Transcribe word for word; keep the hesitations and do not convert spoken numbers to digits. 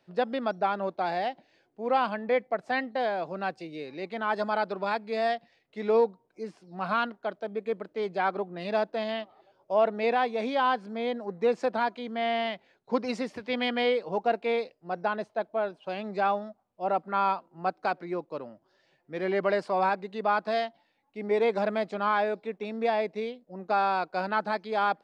जब भी मतदान होता है पूरा हंड्रेड परसेंट होना चाहिए, लेकिन आज हमारा दुर्भाग्य है कि लोग इस महान कर्तव्य के प्रति जागरूक नहीं रहते हैं। और मेरा यही आज मेन उद्देश्य था कि मैं खुद इस स्थिति में मैं होकर के मतदान स्थल पर स्वयं जाऊं और अपना मत का प्रयोग करूं। मेरे लिए बड़े सौभाग्य की बात है कि मेरे घर में चुनाव आयोग की टीम भी आई थी। उनका कहना था कि आप